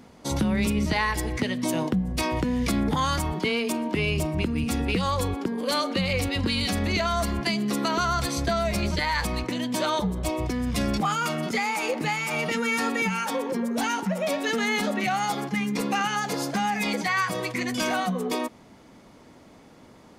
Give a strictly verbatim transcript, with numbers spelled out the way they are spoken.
Stories that we could have told. One day, baby, we'll be old. Oh, baby, we'll be old. Think of all the stories that we could have told. One day, baby, we'll be old. Oh, baby, we'll be old. Think of all the stories that we could have told.